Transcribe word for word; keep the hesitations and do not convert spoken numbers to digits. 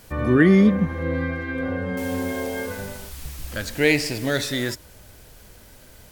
greed. God's grace, His mercy is